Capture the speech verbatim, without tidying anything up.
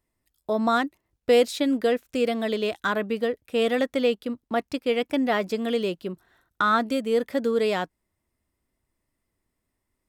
Oman, Persian Gulf തീരങ്ങളിലെ അറബികൾ കേരളത്തിലേക്കും മറ്റ് കിഴക്കൻ രാജ്യങ്ങളിലേക്കും ആദ്യ ദീർഘദൂര യാ